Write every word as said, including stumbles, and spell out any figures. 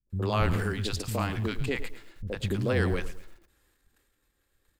or library just to find a good kick that you could layer with.